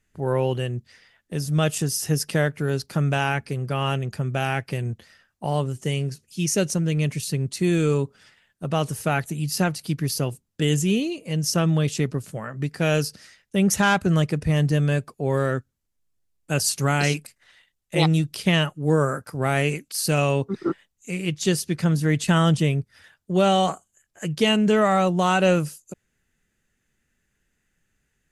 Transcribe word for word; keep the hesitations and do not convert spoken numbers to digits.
world. And as much as his character has come back and gone and come back and all of the things, he said something interesting too about the fact that you just have to keep yourself busy in some way, shape, or form, because things happen like a pandemic or a strike yeah. and you can't work, right? So mm-hmm. it just becomes very challenging. Well, again, there are a lot of